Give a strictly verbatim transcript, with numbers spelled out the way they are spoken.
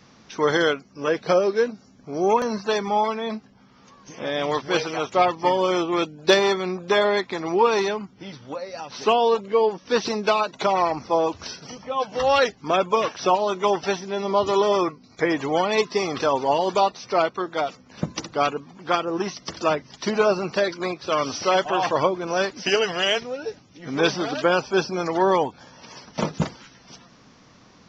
So we're here at Lake Hogan Wednesday morning, and we're fishing the striped bowlers with Dave and Derek and William. He's way out there. solid gold fishing dot com, folks. You go, boy. My book, Solid Gold Fishing in the Mother Lode, page one eighteen, tells all about the striper. Got got a, got at least like two dozen techniques on the striper oh, for Hogan Lake. Feeling red with it? You and this is the best fishing in the world.